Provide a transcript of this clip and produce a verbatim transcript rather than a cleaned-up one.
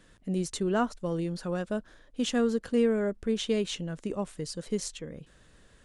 In these two last volumes, however, he shows a clearer appreciation of the office of history.